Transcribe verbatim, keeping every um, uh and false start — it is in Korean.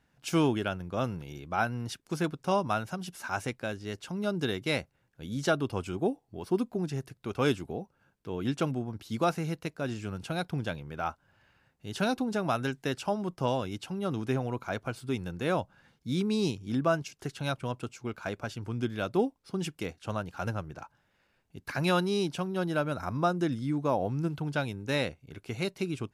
저축이라는 건 만 십구 세부터 만 삼십사 세까지의 청년들에게 이자도 더 주고 뭐 소득공제 혜택도 더해주고 또 일정 부분 비과세 혜택까지 주는 청약통장입니다. 이 청약통장 만들 때 처음부터 이 청년 우대형으로 가입할 수도 있는데요. 이미 일반 주택청약종합저축을 가입하신 분들이라도 손쉽게 전환이 가능합니다. 당연히 청년이라면 안 만들 이유가 없는 통장인데 이렇게 혜택이 좋,